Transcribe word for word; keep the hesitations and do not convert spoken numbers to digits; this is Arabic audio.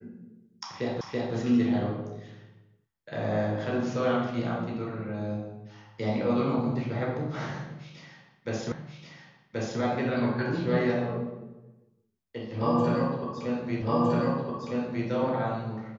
في أحداث في أحداث كتير مم. حلوة. آه خالد الصاوي عامل فيه عامل فيه دور، آه يعني هو دور ما كنتش بحبه. بس بس بعد كده لما كبرت شوية، اللي هو كان بيد كان بيدور على النور.